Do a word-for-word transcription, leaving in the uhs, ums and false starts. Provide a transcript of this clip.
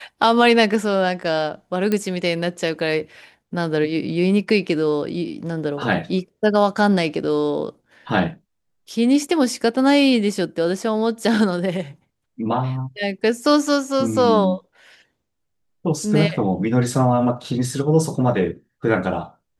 あんまりなんかそう、なんか悪口みたいになっちゃうから、なんだろう、言言いにくいけど、いなんだろう、はい。言い方がわかんないけど、はい。気にしても仕方ないでしょって私は思っちゃうので。まあ、なんか、そうそうそううん。そでもう。ね。少なくとも、みのりさんはあんま気にするほどそこまで普段から